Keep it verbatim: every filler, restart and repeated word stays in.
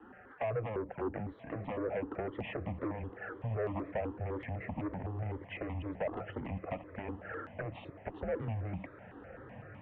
Part of our purpose is our head culture should be doing more refined promotion. We should be able to make changes that actually impact the game. And it's, it's not unique.